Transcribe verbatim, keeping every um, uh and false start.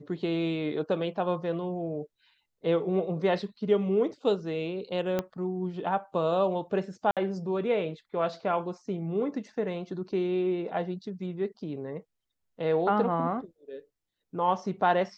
porque eu também estava vendo é, um, um viagem que eu queria muito fazer era para o Japão ou para esses países do Oriente, porque eu acho que é algo assim muito diferente do que a gente vive aqui, né? É outra Aham. cultura. Nossa, e parece